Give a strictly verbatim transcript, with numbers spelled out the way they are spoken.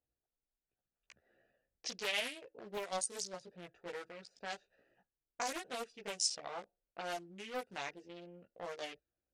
Today, we're also, this is also kind of Twitterverse stuff. I don't know if you guys saw, um, New York Magazine, or like